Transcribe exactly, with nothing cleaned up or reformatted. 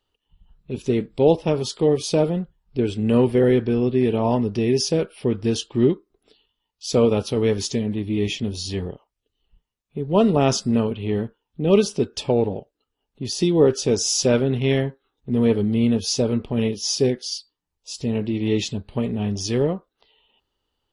If they both have a score of seven, there's no variability at all in the data set for this group, so that's why we have a standard deviation of zero. Okay, one last note here. Notice the total. You see where it says seven here, and then we have a mean of seven point eight six, standard deviation of zero point nine zero.